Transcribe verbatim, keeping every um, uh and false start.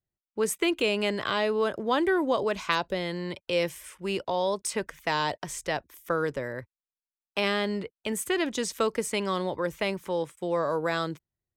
was thinking, and I w- wonder what would happen if we all took that a step further. And instead of just focusing on what we're thankful for around